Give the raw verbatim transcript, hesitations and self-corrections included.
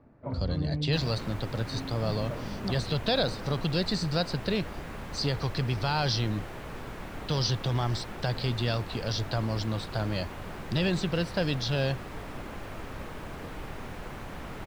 Chorenia. Tiež vlastne to precestovalo. No. Ja si to teraz, v roku dvetisícdvadsaťtri, si ako keby vážim to, že to mám z takej diaľky a že tá možnosť tam je. Neviem si predstaviť, že